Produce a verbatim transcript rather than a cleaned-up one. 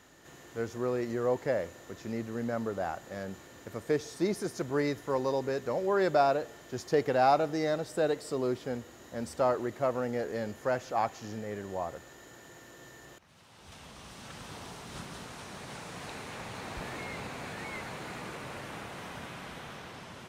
There's really, you're okay, but you need to remember that. And if a fish ceases to breathe for a little bit, don't worry about it. Just take it out of the anesthetic solution and start recovering it in fresh oxygenated water.